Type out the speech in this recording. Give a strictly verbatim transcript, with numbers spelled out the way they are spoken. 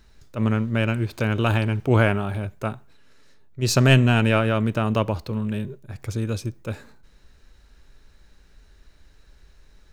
tämmöinen meidän yhteinen läheinen puheenaihe, että missä mennään ja, ja mitä on tapahtunut, niin ehkä siitä sitten